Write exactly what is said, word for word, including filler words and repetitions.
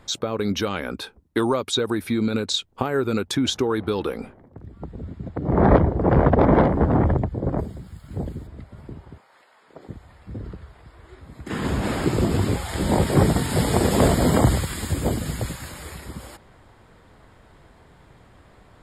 spouting giant, erupts every few minutes, higher than a two-story building.